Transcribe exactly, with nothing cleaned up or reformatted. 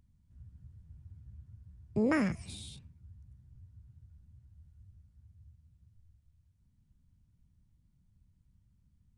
Masz.